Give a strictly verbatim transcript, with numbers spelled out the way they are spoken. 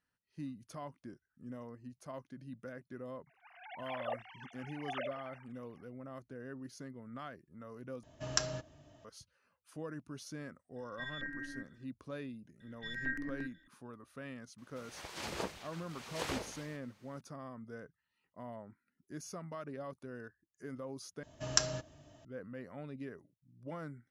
he talked it, you know, he talked it, he backed it up. Uh, and he was a guy, you know, that went out there every single night. You know, it does forty percent or one hundred percent. He played, you know, and he played for the fans, because I remember Kobe saying one time that um, it's somebody out there in those stands that may only get one